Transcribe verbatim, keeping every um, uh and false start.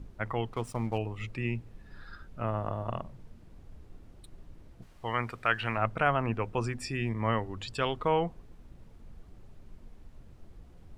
nakoľko som bol vždy, uh, poviem to tak, že naprávaný do pozícií mojou učiteľkou,